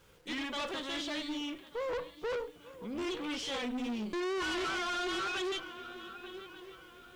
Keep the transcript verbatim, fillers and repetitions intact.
Il est pas très shiny. Nick le shiny.